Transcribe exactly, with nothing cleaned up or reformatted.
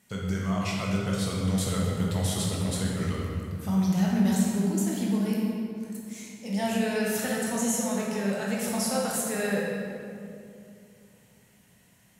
cette démarche à des personnes dont c'est la compétence, ce serait le conseil que je donne. Formidable, merci beaucoup Sophie Bourré. Eh bien, je ferai la transition avec, euh, avec François parce que